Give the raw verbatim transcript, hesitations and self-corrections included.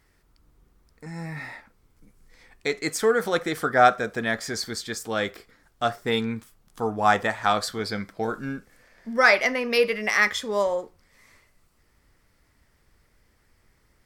Uh, it, it's sort of like they forgot that the Nexus was just, like, a thing for why the house was important. Right, and they made it an actual...